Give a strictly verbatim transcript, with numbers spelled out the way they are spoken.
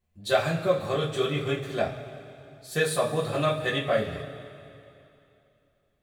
ଯାହାଙ୍କ ଘରୁ ଚୋରି ହୋଇଥିଲା, ସେ ସବୁ ଧନ ଫେରି ପାଇଲେ ।